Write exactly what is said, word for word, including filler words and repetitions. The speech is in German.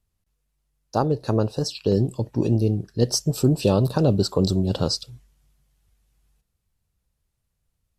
Damit kann man feststellen, ob du in den letzten fünf Jahren Cannabis konsumiert hast.